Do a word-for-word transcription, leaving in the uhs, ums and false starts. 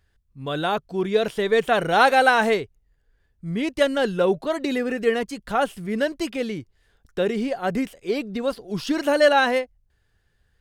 मला कुरिअर सेवेचा राग आला आहे. मी त्यांना लवकर डिलिव्हरी देण्याची खास विनंती केली, तरीही आधीच एक दिवस उशीर झालेला आहे!